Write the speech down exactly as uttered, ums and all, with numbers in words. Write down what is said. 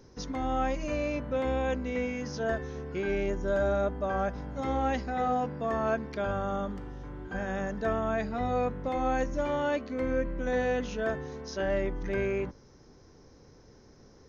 My Ebenezer, hither by thy help I'm come, and I hope by thy good pleasure safely